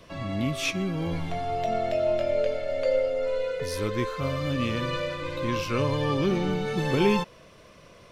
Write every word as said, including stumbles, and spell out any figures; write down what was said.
Ничего, задыхание тяжелых бледей.